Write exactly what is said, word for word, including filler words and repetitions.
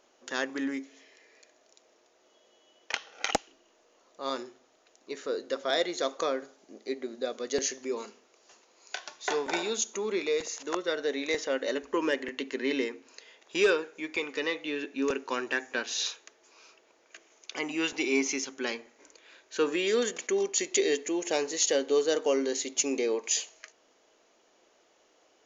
fat will be on. If uh, the fire is occurred, it, the buzzer should be on. So we use two relays. Those are the relays are electromagnetic relay. Here you can connect your contactors and use the A C supply. So we used two, two transistors. Those are called the switching diodes.